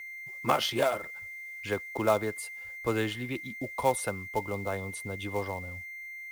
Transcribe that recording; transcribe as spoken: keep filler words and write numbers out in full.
Masz jar, rzekł kulawiec, podejrzliwie i ukosem poglądając na dziwożonę.